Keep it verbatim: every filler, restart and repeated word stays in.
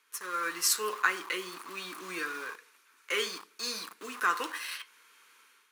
euh, les sons aïe, aïe, oui, oui, euh, aïe, i, oui, pardon.